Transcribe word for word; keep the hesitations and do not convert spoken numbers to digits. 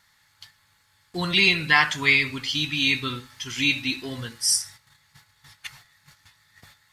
Only in that way would he be able to read the omens.